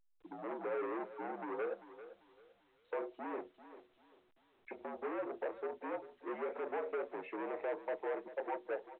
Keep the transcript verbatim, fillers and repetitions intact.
todo mundo é eu, tudo, né? Só que, tipo, o dedo, passou o tempo, ele acabou a festa, chegou naquelas quatro horas que acabou a festa.